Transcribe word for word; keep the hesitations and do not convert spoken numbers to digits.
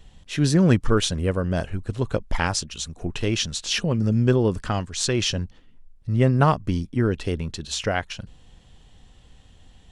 She was the only person he ever met who could look up passages and quotations to show him in the middle of the conversation and yet not be irritating to distraction.